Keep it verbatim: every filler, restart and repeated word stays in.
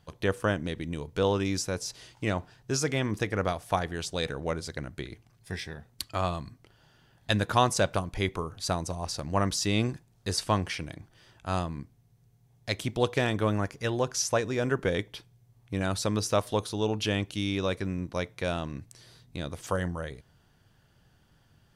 look different, maybe new abilities. That's, you know, this is a game I'm thinking about five years later. What is it going to be? For sure. Um, and the concept on paper sounds awesome. What I'm seeing is functioning. Um, I keep looking and going like, it looks slightly underbaked. You know, some of the stuff looks a little janky, like in like, um, you know, the frame rate.